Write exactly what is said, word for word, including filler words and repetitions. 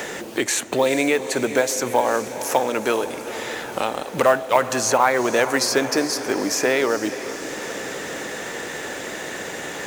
explaining it to the best of our fallen ability. Uh, but our, our desire with every sentence that we say or every